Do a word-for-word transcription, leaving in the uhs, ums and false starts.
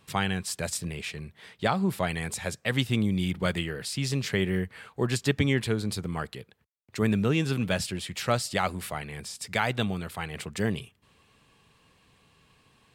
finance destination, Yahoo Finance has everything you need, whether you're a seasoned trader or just dipping your toes into the market. Join the millions of investors who trust Yahoo Finance to guide them on their financial journey.